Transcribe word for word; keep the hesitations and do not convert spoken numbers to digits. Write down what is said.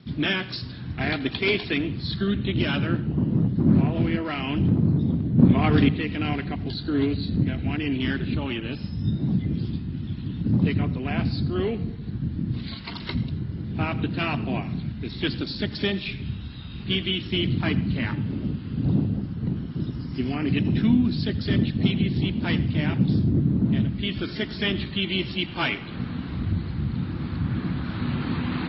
Next, I have the casing screwed together all the way around. I've already taken out a couple screws. Got one in here to show you this. Take out the last screw, pop the top off. It's just a six inch P V C pipe cap. You want to get two six inch P V C pipe caps and a piece of six inch P V C pipe.